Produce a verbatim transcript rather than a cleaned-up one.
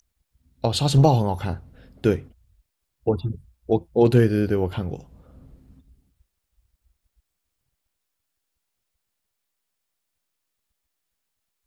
哦，沙尘暴很好看，对，我听我我对对对对，我看过。